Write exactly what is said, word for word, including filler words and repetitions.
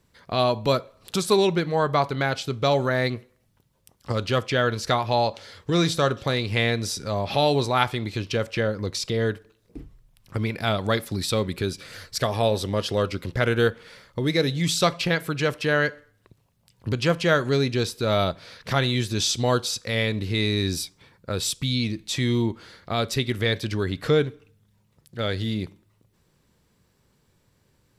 Uh, but just a little bit more about the match. The bell rang. Uh, Jeff Jarrett and Scott Hall really started playing hands. Uh, Hall was laughing because Jeff Jarrett looked scared. I mean, uh, rightfully so, because Scott Hall is a much larger competitor. Uh, we got a "You suck" chant for Jeff Jarrett. But Jeff Jarrett really just uh, kind of used his smarts and his uh, speed to uh, take advantage where he could. Uh, he